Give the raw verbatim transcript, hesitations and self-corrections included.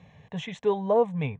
Does she still love me?